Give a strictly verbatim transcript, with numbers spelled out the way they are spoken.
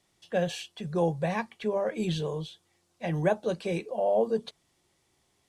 ask us to go back to our easels and replicate all the